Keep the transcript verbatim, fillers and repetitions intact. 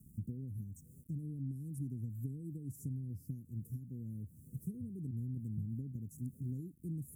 bowler hats, and it reminds me, there's a very, very similar shot in Cabaret. I can't remember the name of the number, but it's late in the